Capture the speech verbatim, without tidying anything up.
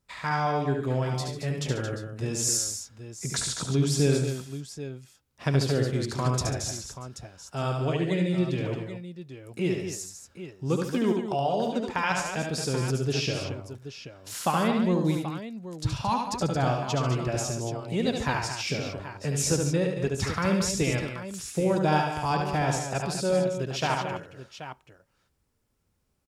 how you're going to enter this exclusive Hemispheric Fuse contest. Um, what you're going to need to do is look through all of the past episodes of the show, find where we talked about Johnny Decimal in a past show, and submit the timestamp for that podcast episode, the chapter.